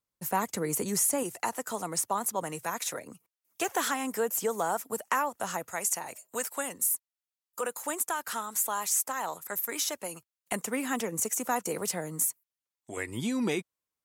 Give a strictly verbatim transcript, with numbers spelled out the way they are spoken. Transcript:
Factories that use safe, ethical, and responsible manufacturing. Get the high-end goods you'll love without the high price tag with Quince. Go to quince.com slash style for free shipping and three sixty-five day returns. When you make